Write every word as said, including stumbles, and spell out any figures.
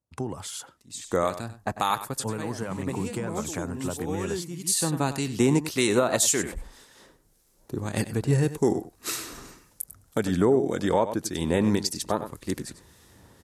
pulassa. De skørter er bark for træer. Olen useammin kuin kerran käynyt läpi mielestäni. Som var det linneklæder af sølv. Det var alt, hvad de havde på. Og de lå, og de råbte til hinanden, mens de sprang fra klippet.